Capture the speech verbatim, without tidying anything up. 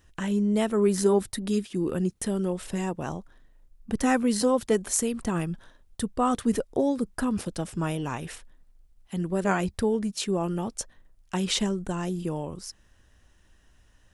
I never resolved to give you an eternal farewell, but I resolved at the same time to part with all the comfort of my life, and whether I told it you or not, I shall die yours.